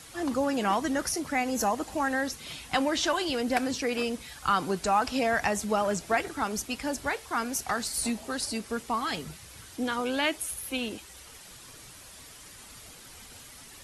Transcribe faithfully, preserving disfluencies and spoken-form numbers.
I'm going in all the nooks and crannies, all the corners, and we're showing you and demonstrating um, with dog hair as well as breadcrumbs, because breadcrumbs are super, super fine. Now let's see.